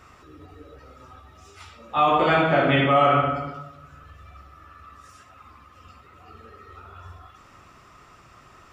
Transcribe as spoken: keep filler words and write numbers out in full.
अवकलन करने पर